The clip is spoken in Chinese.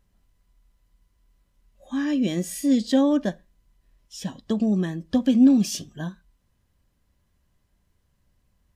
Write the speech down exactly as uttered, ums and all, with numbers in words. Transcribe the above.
花园四周的小动物们都被弄醒了。